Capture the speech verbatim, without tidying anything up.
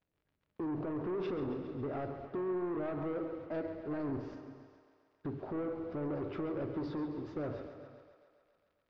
In conclusion, there are two rather apt lines to quote from the actual episode itself.